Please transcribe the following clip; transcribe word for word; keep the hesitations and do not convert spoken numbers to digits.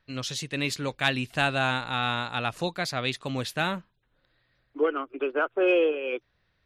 No sé si tenéis localizada a, a la foca, ¿sabéis cómo está? Bueno, desde hace